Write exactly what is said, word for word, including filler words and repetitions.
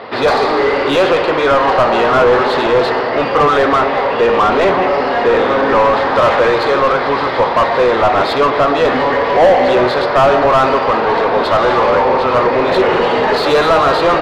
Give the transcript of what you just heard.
Y eso hay que mirarlo también a ver si es un problema de manejo de la transferencia de los recursos por parte de la nación también, o quién se está demorando con González los recursos a los municipios. Si es la nación,